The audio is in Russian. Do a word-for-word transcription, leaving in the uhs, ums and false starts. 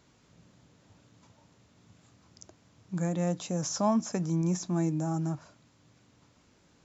горячее солнце денис майданов